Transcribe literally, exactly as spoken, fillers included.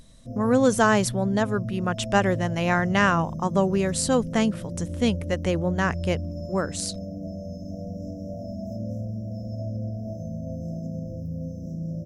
Marilla's eyes will never be much better than they are now, although we are so thankful to think that they will not get worse.